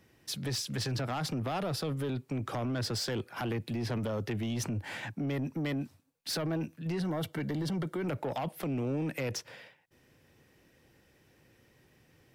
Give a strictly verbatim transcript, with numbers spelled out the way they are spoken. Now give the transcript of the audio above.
Hvis, hvis interessen var der, så ville den komme af sig selv, har lidt ligesom været devisen. Men, men så er man ligesom også det er ligesom begyndt at gå op for nogen, at